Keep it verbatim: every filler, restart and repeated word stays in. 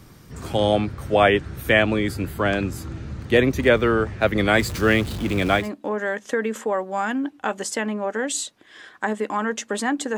calm, quiet families and friends getting together, having a nice drink, eating a nice... Order thirty-four one of the standing orders. I have the honor to present to the